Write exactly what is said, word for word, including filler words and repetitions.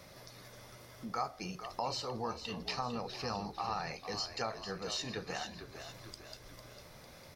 Gopi also worked in Tamil film I as Doctor Vasudevan.